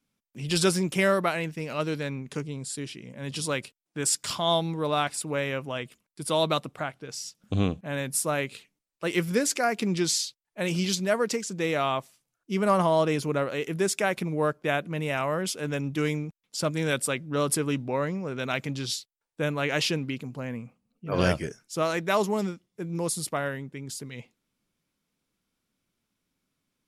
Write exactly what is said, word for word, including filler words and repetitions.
he just doesn't care about anything other than cooking sushi. And it's just like this calm, relaxed way of like, it's all about the practice. Mm-hmm. And it's like, like if this guy can just, and he just never takes a day off, even on holidays, whatever. If this guy can work that many hours and then doing something that's like relatively boring, then I can just, then like I shouldn't be complaining. You know? I like it. So like that was one of the most inspiring things to me.